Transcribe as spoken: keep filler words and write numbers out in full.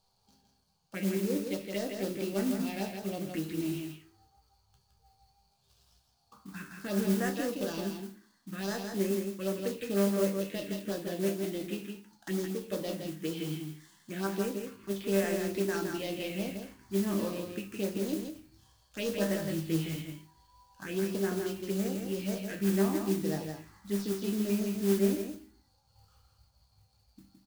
Pemilu Chapter dua puluh satu Bharat Olympic में स्वाधीनता के उपरांत भारत ने ओलंपिक खेलों को इकतीस में अनेक अनेक पदक जीते हैं। यहाँ पे कुछ खिलाड़ियों के नाम दिया गया है जिन्होंने ओलंपिक खेल में कई पदक जीते हैं। आइए के नाम देखते हैं। ये है अभिनव बिंद्रा जो शूटिंग में उन्होंने